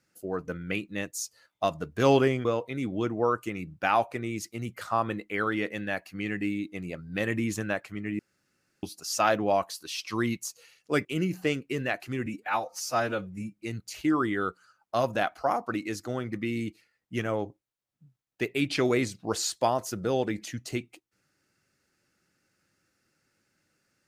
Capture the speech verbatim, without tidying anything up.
for the maintenance of the building. Well, any woodwork, any balconies, any common area in that community, any amenities in that community, the sidewalks, the streets, like anything in that community outside of the interior of that property is going to be, you know, the H O A's responsibility to take